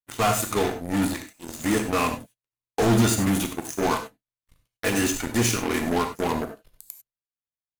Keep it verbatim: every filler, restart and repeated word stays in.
classical music is Vietnam's oldest musical form and is traditionally more formal.